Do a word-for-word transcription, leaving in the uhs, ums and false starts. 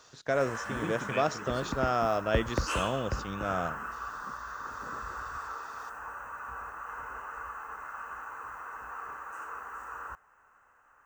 Os caras, assim, investem bastante na, na edição, assim, na...